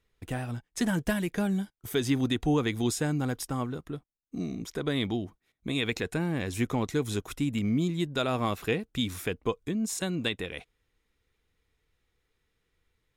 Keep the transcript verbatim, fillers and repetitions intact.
Carl, tu sais, dans le temps à l'école, là, vous faisiez vos dépôts avec vos scènes dans la petite enveloppe. Là. Hum, c'était bien beau. Mais avec le temps, à ce vieux compte-là vous a coûté des milliers de dollars en frais, puis vous ne faites pas une scène d'intérêt.